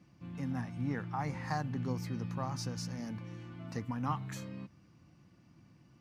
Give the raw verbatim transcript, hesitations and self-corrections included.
In that year, I had to go through the process and take my knocks.